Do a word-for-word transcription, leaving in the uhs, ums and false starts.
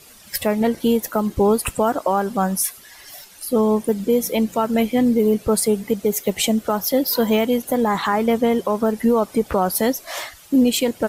external key is composed for all ones. So with this information we will proceed the description process. So here is the high level overview of the process. Initial